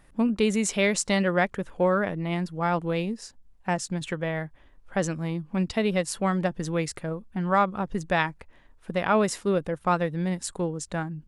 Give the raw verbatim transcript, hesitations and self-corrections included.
"Won't Daisy's hair stand erect with horror at Nan's wild ways?" asked Mister Bear, presently, when Teddy had swarmed up his waistcoat, and Rob up his back, for they always flew at their father the minute school was done.